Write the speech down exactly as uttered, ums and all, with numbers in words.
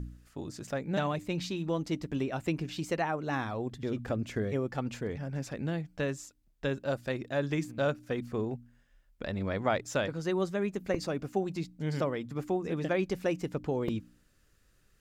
falls. It's like, no. No, I think she wanted to believe. I think if she said it out loud, it would come true. It would come true. And it's like, no, there's there's a faith, at least a faithful. But anyway, right, so. Because it was very deflated. Sorry, before we do, mm-hmm. sorry, before it was very deflated for poor Eve.